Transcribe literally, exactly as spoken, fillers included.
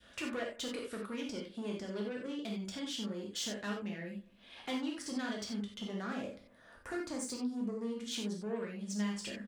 Doctor Brett took it for granted he had deliberately and intentionally shut out Mary, and Mewks did not attempt to deny it, protesting he believed she was boring his master.